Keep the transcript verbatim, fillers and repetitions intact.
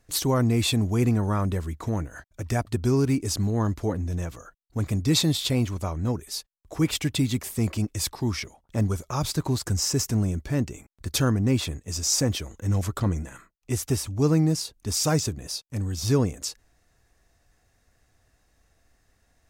To our nation waiting around every corner, adaptability is more important than ever. When conditions change without notice, quick strategic thinking is crucial. And with obstacles consistently impending, determination is essential in overcoming them. It's this willingness, decisiveness, and resilience